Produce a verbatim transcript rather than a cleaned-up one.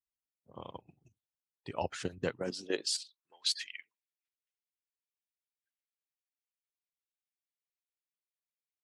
um, the option that resonates most to you.